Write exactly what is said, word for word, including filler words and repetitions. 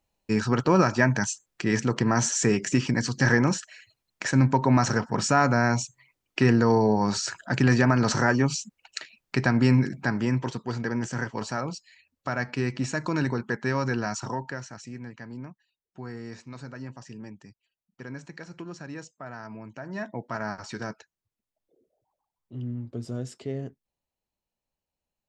eh, sobre todo las llantas, que es lo que más se exige en esos terrenos, que sean un poco más reforzadas, que los, aquí les llaman los rayos, que también, también por supuesto deben de ser reforzados, para que quizá con el golpeteo de las rocas así en el camino, pues no se dañen fácilmente. Pero en este caso, ¿tú los harías para montaña o para ciudad? Mm, pues sabes que